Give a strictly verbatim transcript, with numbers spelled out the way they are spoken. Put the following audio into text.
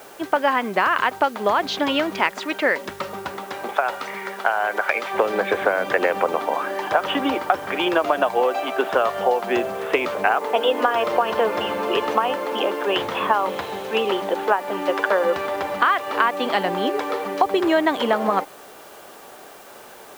yung paghahanda at pag-lodge ng iyong tax return. In fact, uh, naka-install na siya sa telepono ko. Actually, agree naman ako dito sa COVID Safe app. And in my point of view, it might be a great help really to flatten the curve. At ating alamin, opinyon ng ilang mga